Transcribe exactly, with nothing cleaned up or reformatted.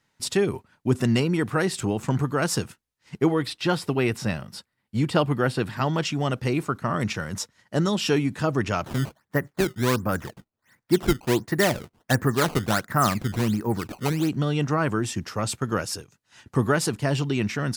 too, with the Name Your Price tool from Progressive. It works just the way it sounds. You tell Progressive how much you want to pay for car insurance, and they'll show you coverage options that fit your budget. Get your quote today at Progressive dot com to join the over twenty-eight million drivers who trust Progressive. Progressive Casualty Insurance